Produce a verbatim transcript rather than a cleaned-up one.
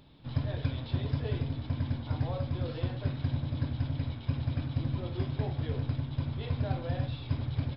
É, gente, é isso aí. A moto violenta, o produto comprou. Vive Noroeste.